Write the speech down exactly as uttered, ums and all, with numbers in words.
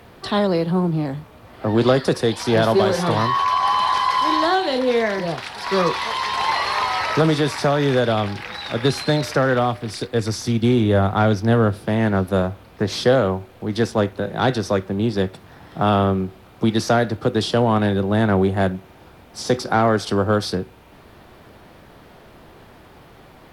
entirely at home here. Or we'd like to take Seattle by storm. We love it here. Yeah, it's great. Let me just tell you that um, this thing started off as, as a C D. Uh, I was never a fan of the, the show. We just liked the, I just liked the music. Um, we decided to put the show on in Atlanta. We had six hours to rehearse it.